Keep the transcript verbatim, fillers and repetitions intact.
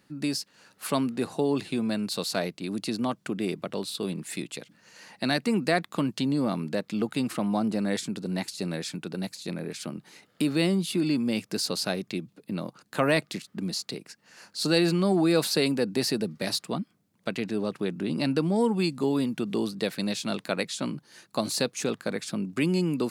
this from the whole human society, which is not today but also in future. And I think that continuum, that looking from one generation to the next generation to the next generation, eventually make the society, you know, correct its mistakes. So there is no way of saying that this is the best one, but it is what we're doing. And the more we go into those definitional correction, conceptual correction, bringing those